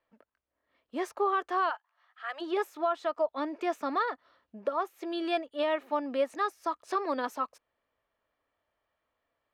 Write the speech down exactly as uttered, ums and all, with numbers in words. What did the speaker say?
यसको अर्थ हामी यस वर्षको अन्त्यसम्म दस मिलियन इयरफोन बेच्न सक्षम हुन सक्छौँ!